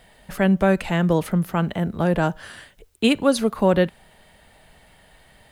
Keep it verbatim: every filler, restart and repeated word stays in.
friend Bo Campbell from Front End Loader. It was recorded